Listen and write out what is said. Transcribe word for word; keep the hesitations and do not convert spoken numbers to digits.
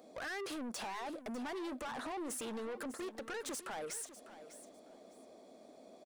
Earn him, Tad, and the money you brought home this evening will complete the purchase price.